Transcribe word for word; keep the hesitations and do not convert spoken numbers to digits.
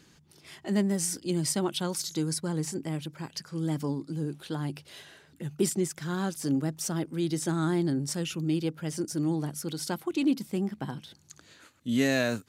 And then there's, you know, so much else to do as well, isn't there, at a practical level, Luke, like you know, business cards and website redesign and social media presence and all that sort of stuff. What do you need to think about? Yeah,